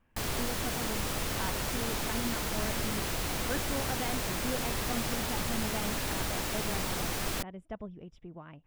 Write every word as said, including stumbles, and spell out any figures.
We will put a link uh, to signing up for the virtual event, the Do It Egg Phone Food At Home event uh, over on that is W H B Y.